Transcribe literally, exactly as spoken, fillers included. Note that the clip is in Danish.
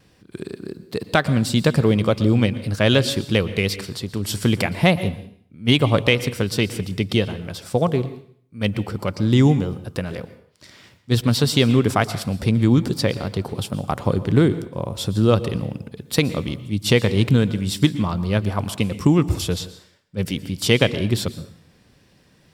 der kan man sige, der kan du egentlig godt leve med en, en relativt lav datakvalitet. Du vil selvfølgelig gerne have en mega høj datakvalitet, fordi det giver dig en masse fordele, men du kan godt leve med, at den er lav. Hvis man så siger, at nu er det faktisk nogle penge, vi udbetaler, og det kunne også være nogle ret høje beløb, og så videre, det er nogle ting, og vi, vi tjekker det ikke nødvendigvis vildt meget mere. Vi har måske en approval-proces, men vi, vi tjekker det ikke sådan